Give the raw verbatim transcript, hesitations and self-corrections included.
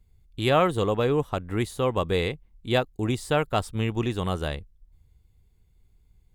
ইয়াৰ জলবায়ুৰ সাদৃশ্যৰ বাবে ইয়াক "উৰিষ্যাৰ কাশ্মীৰ" বুলি জনা যায়।